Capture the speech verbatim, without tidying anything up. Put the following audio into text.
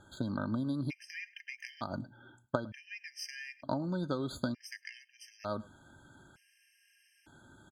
blasphemer, meaning he claimed to be God, by doing and saying only those things that God was allowed.